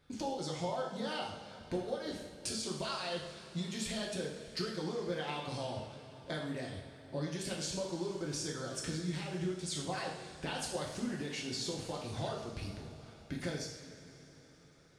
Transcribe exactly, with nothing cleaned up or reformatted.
Is it hard? Yeah. But what if to survive, you just had to drink a little bit of alcohol every day? Or you just had to smoke a little bit of cigarettes because you had to do it to survive? That's why food addiction is so fucking hard for people. Because